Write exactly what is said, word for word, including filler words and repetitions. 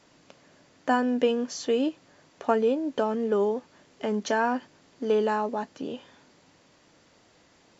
Tan Beng Swee Pauline Dawn Loh and Jah Lelawati